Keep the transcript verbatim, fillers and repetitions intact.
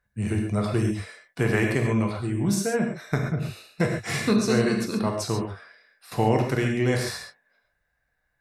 mich heute noch ein bisschen bewegen und noch ein bisschen raus. Das wäre jetzt gerade so vordringlich.